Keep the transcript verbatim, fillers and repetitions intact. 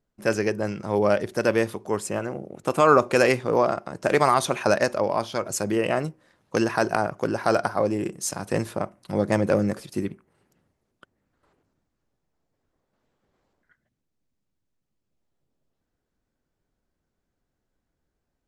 ممتازة جدا. هو ابتدى بيها في الكورس يعني، وتطرق كده ايه، هو تقريبا عشر حلقات او عشر اسابيع يعني. كل حلقة كل حلقة حوالي ساعتين، فهو جامد اوي انك تبتدي بيه.